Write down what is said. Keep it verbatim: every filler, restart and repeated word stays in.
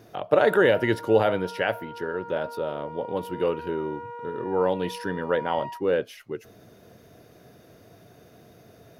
Uh, but I agree. I think it's cool having this chat feature that uh, once we go to, we're only streaming right now on Twitch, which